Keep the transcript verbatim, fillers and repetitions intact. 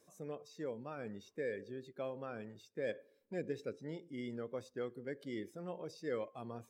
その死を前にして、十字架を前にして、ね、弟子たちに言い残しておくべき、その教えを余